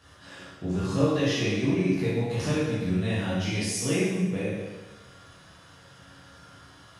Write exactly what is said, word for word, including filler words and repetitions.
ובחודש יולי התקיימו כחלק מדיוני ה-ג'י עשרים ב...